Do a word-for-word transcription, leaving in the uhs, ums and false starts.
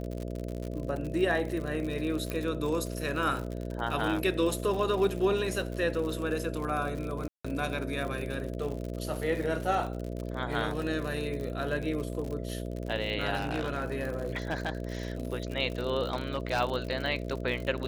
बंदी आई थी भाई मेरी, उसके जो दोस्त थे ना, हाँ, अब हाँ। उनके दोस्तों को तो कुछ बोल नहीं सकते, तो उस वजह से थोड़ा इन लोगों ने गंदा कर दिया भाई घर। एक तो सफेद घर था, हाँ, इन लोगों ने भाई अलग ही उसको कुछ अरे नारंगी बना दिया है भाई। कुछ नहीं तो हम लोग क्या बोलते हैं ना, एक तो पेंटर